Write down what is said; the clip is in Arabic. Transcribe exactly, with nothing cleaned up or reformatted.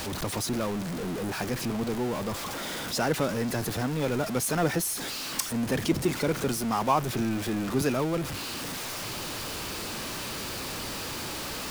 والتفاصيل او الحاجات اللي موجوده جوه ادق. مش عارف انت هتفهمني ولا لا، بس انا بحس ان تركيبه الكاركترز مع بعض في في الجزء الاول